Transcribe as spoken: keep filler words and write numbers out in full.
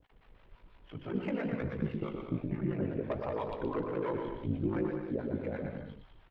Sus orígenes previstos incluyen el pasado octubre feroz hindú y africano.